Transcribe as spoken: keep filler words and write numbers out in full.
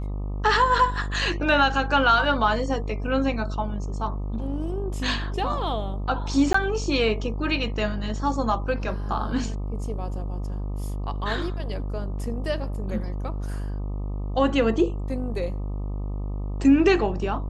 근데 나 가끔 라면 많이 살 때 그런 생각하면서 사. 음, 진짜? 아, 아 비상시에 개꿀이기 때문에 사서 나쁠 게 없다 아, 하면서. 그치, 맞아, 맞아. 아, 아니면 약간 등대 같은 데 갈까? 어디 어디? 등대. 등대가 어디야?